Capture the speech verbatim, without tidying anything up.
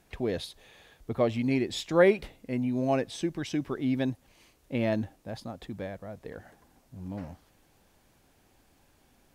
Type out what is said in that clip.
twist, because you need it straight and you want it super, super even. And that's not too bad right there.